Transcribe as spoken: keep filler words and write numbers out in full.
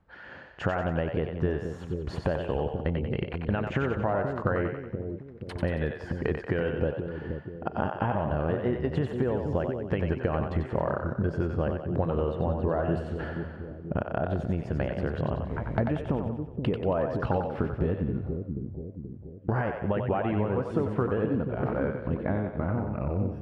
trying to make it this special and unique. And I'm sure the product's great and it's it's good, but I, I don't know. It, it just feels like things have gone too far. This is like one of those ones where I just uh, I just need some answers on. I just don't get why it's called Forbidden. Right. Like, why do you want to? What's so forbidden about it? Like, I, I don't know.